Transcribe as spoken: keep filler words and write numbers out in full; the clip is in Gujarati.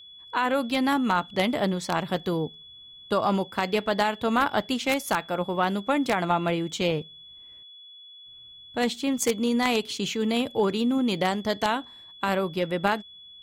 આરોગ્યના માપદંડ અનુસાર હતું. તો અમુક ખાદ્ય પદાર્થોમાં અતિશય સાકર હોવાનું પણ જાણવા મળ્યું છે. પશ્ચિમ સિડનીના એક શિશુને ઓરીનું નિદાન થતાં આરોગ્ય વિભાગ